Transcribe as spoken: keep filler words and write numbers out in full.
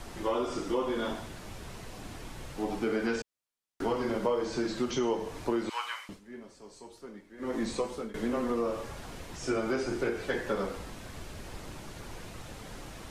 dvadeset godina, od devedesete godine bavi se isključivo proizvodnjom vina sa sopstvenih vino i sopstvenih vinograda, sedamdeset pet hektara